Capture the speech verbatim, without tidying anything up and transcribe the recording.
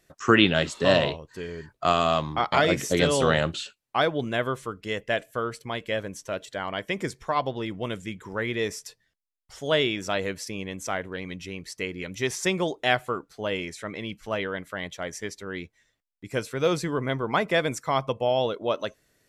pretty nice day. Oh, dude. Um, I, I against still, the Rams. I will never forget that first Mike Evans touchdown. I think is probably one of the greatest plays I have seen inside Raymond James Stadium. Just single effort plays from any player in franchise history. Because for those who remember, Mike Evans caught the ball at what, like